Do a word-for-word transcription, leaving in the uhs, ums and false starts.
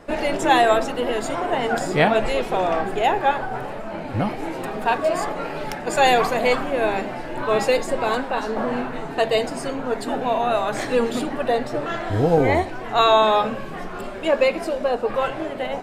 Jeg deltager jo også i det her superdance, ja. Og det er for fjerde gang. Nå. Faktisk. Og så er jeg jo så heldig, at vores ældste barnbarn, hun har danset siden hun var to år, og også blev hun superdanser. Wow. Ja. Og vi har begge to været på gulvet i dag.